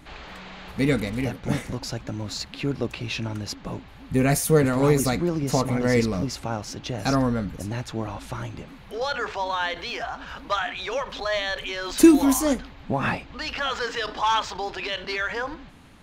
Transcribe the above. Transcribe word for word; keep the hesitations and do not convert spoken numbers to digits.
Video game, video game. That point looks like the most secured location on this boat. Dude, I swear they're always like really talking very low. Police file suggests, I don't remember this. And that's where I'll find him. Wonderful idea, but your plan is two percent. Why? Because it's impossible to get near him.